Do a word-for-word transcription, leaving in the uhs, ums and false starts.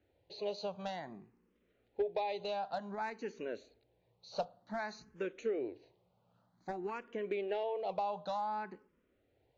righteousness of man, who by their unrighteousness suppress the truth. For what can be known about God